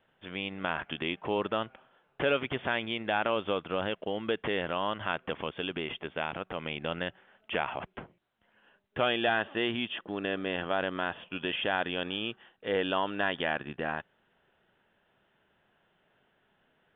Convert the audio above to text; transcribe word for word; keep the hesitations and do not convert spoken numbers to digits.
تدوین محدوده کردان. ترافیک سنگین در آزادراه قم به تهران، حد فاصله بهشت زهرا تا میدان جهاد. تا این لحظه هیچ گونه محور مسدود شریانی اعلام نگردیده است.